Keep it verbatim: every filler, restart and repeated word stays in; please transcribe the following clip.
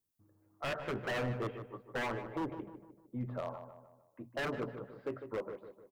Arthur Browne Bishop was born in Hinckley, Utah, the eldest of six brothers.